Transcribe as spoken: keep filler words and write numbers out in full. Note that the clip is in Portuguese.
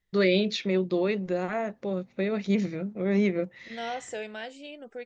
doente, meio doida. Ah, pô, foi horrível, horrível. Nossa, eu imagino,